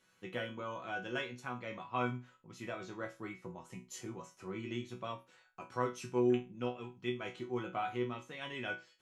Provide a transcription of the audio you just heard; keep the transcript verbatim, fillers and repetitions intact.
the game well. Uh, the Leighton Town game at home, obviously that was a referee from I think two or three leagues above. Approachable, not didn't make it all about him. I think, and you know,